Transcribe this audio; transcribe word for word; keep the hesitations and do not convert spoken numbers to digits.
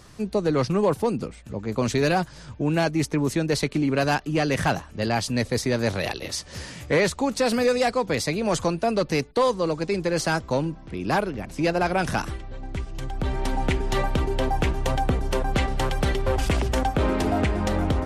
de los nuevos fondos, lo que considera una distribución desequilibrada y alejada de las necesidades reales. Escuchas Mediodía COPE, seguimos contándote todo lo que te interesa con Pilar García de la Granja.